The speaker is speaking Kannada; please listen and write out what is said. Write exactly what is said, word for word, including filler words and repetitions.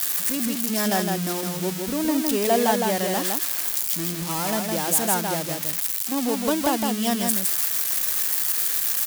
ವಿಜ್ಞಾನ ನಾವು ಒಬ್ರು ನಂಗೆ ಕೇಳಲ್ಲ ಆಗ್ಯಾರಲ್ಲ, ನಂಗೆ ಭಾಳ ಬ್ಯಾಸರ ಆಗ್ಯಾದ. ನಾವು ಒಬ್ಬಂಟಾಗಿ